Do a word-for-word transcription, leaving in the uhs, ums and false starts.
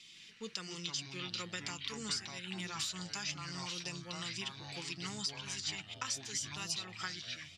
Ută, municipiul Drobeta Turnu Severin era fruntaș la numărul de îmbolnăviri cu covid nouăsprezece. Astăzi, situația localității.